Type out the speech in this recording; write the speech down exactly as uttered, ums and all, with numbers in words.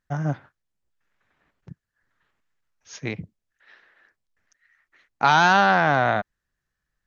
Ah, sí. Ah,